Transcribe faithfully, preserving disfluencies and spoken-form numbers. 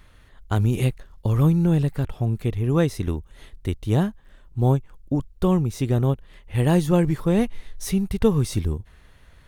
আমি এক অৰণ্য এলেকাত সংকেত হেৰুৱাইছিলো তেতিয়া মই উত্তৰ মিচিগানত হেৰাই যোৱাৰ বিষয়ে চিন্তিত হৈছিলোঁ।